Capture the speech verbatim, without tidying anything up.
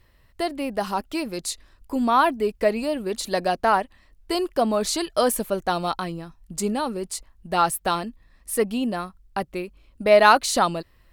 ਸੱਤਰ ਦੇ ਦਹਾਕੇ ਵਿੱਚ ਕੁਮਾਰ ਦੇ ਕੈਰੀਅਰ ਵਿੱਚ ਲਗਾਤਾਰ ਤਿੰਨ ਕਮਰਸ਼ੀਅਲ ਅਸਫ਼ਲਤਾਵਾਂ ਆਈਆਂ, ਜਿਨ੍ਹਾਂ ਵਿੱਚ 'ਦਾਸਤਾਨ', 'ਸਗੀਨਾ' ਅਤੇ 'ਬੈਰਾਗ' ਸ਼ਾਮਲ।